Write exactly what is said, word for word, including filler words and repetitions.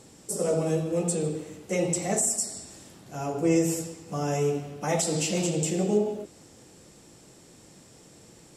That I want to, want to then test uh, with my, by actually changing tunable.